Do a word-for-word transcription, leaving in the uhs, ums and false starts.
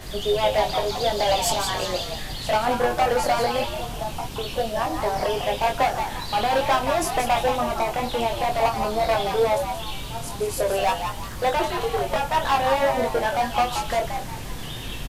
kuncinya dan kerugian dalam serangan ini. Serangan brutal Israel ini dukungan dari Pentagon. Pada hari Kamis, Pentagon mengatakan pihaknya telah menyerang dua di Suriah. Lokasi ini merupakan area yang digunakan Coast Guard